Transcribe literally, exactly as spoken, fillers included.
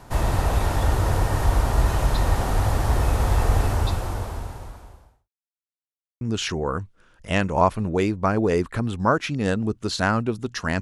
The shore, and often wave by wave comes marching in with the sound of the tramp